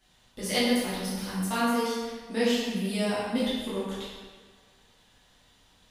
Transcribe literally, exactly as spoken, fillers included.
Bis Ende zweitausenddreiundzwanzig möchten wir mit Produkt